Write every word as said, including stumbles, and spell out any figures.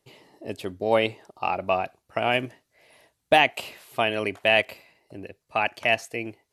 It's your boy, Autobot Prime, back, finally back in the podcasting